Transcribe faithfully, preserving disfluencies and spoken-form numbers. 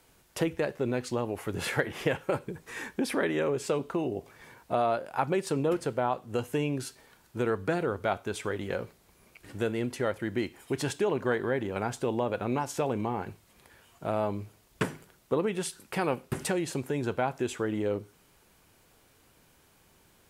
take that to the next level for this radio. This radio is so cool. Uh, I've made some notes about the things that are better about this radio than the M T R three B, which is still a great radio, and I still love it. I'm not selling mine. Um, but let me just kind of tell you some things about this radio